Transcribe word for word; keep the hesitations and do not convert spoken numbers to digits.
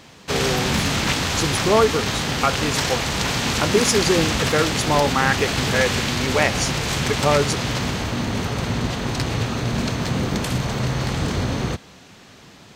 subscribers at this point. And this is in a very small market compared to the U S, because